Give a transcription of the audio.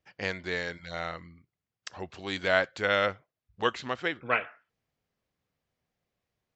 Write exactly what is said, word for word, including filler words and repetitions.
and then um, hopefully that uh, works in my favor. Right.